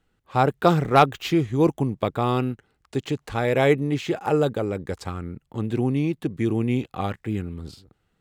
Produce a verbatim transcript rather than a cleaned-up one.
ہر کانٛہہ رگ چھِ ہیوٚر کُن پکان تہٕ چھِ تھایرایِڑ نِش الگ الگ گژھان أنٛدروٗنی تہٕ بیروٗنی آرٹریَن منٛز۔